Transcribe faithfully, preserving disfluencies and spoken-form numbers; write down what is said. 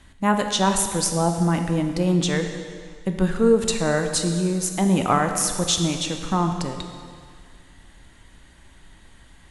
Now that Jasper's love might be in danger, it behooved her to use any arts which nature prompted.